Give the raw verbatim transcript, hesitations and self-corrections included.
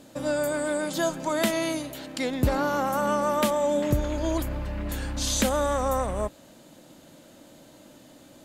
Verge of breaking down. Some